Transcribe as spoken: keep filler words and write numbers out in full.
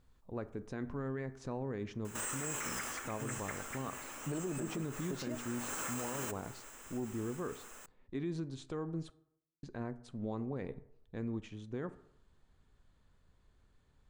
like the temporary acceleration of its motion discovered by Laplace, which in a few centuries, more or less, will be reversed. It is a disturbance which acts one way, and which is therefore